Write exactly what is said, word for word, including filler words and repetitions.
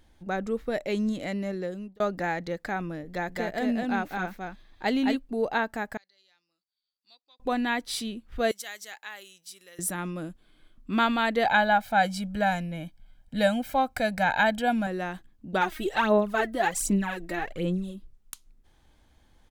Gbaɖoƒe enyi ene le ŋdɔ ga ɖeka me gake enu afafa. Alilikpo akaka ɖe yame. Mɔkpɔkpɔ na tsi ƒe dzadza ayi dzi le zã me. Mama ɖe alafa dzi blaene. Le ŋufɔke ga adre me la, gbafi awɔ va de asi na ga enyi.